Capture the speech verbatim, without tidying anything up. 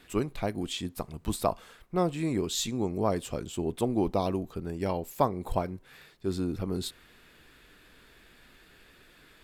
昨天台股其实涨了不少，那最近有新闻外传说中国大陆可能要放宽，就是他们